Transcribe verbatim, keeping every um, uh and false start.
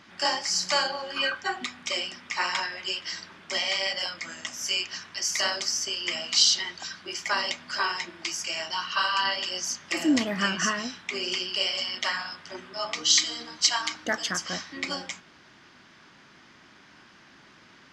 Cause for your birthday party, where the words the association, we fight crime, we scare the highest buildings. Doesn't matter how high. We give out promotional chocolates. Dark chocolate.